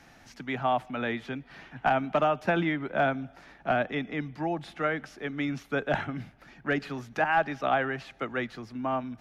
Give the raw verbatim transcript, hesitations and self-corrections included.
to be half Malaysian. Um, but I'll tell you, um, uh, in, in broad strokes, it means that um, Rachel's dad is Irish, but Rachel's mum